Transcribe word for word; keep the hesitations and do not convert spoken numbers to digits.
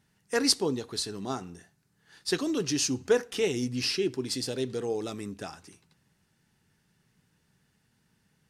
E rispondi a queste domande. Secondo Gesù, perché i discepoli si sarebbero lamentati?